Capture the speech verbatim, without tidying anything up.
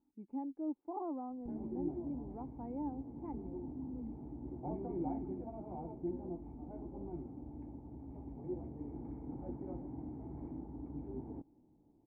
You can't go far wrong in mentioning Raphael, can you?